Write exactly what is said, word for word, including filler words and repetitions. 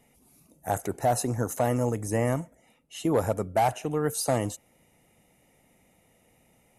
After passing her final exam, she will have a Bachelor of Science.